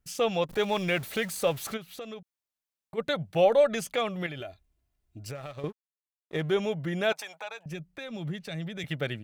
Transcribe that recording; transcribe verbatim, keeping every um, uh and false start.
ସ ମତେ ମୋ ନେଟଫ୍ଲିକ୍ସ ସବସ୍କ୍ରିପସନ୍ ଉପରେ ଗୋଟେ ବଡ଼ ଡିସ୍କାଉଣ୍ଟ ମିଳିଲା । ଯାହାହଉ, ଏବେ ମୁଁ ବିନା ଚିନ୍ତାରେ ଯେତେ ମୁଭି ଚାହିଁବି ଦେଖିପାରିବି ।